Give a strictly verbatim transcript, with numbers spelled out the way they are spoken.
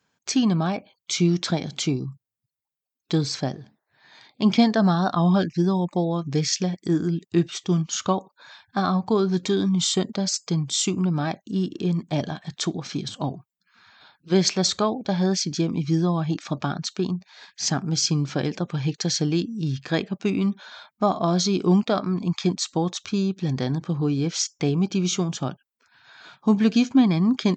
tiende maj tyve treogtyve. Dødsfald. En kendt og meget afholdt Hvidovreborger, Vesla Edel Øbstun Skov, er afgået ved døden i søndags den syvende maj i en alder af toogfirs år. Vesla Skov, der havde sit hjem i Hvidovre helt fra barnsben, sammen med sine forældre på Hektors Allé i Grækerbyen, var også i ungdommen en kendt sportspige, blandt andet på H I F's damedivisionshold. Hun blev gift med en anden kendt